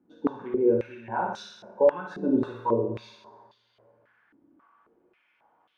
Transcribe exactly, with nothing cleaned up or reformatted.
comprimides lineals com a sinusoides.